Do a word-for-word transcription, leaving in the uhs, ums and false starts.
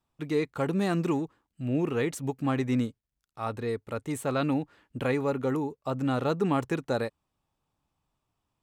ಗೆ ಕಡ್ಮೆ ಅಂದ್ರೂ ಮೂರ್ ರೈಡ್ಸ್ ಬುಕ್ ಮಾಡಿದೀನಿ, ಆದ್ರೆ ಪ್ರತೀ ಸಲನೂ ಡ್ರೈವರ್ಗಳು ಅದ್ನ ರದ್ದ್ ಮಾಡ್ತಿರ್ತಾರೆ.